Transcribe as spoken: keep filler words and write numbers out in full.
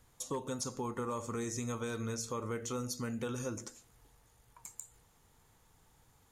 Outspoken supporter of raising awareness for veterans' mental health.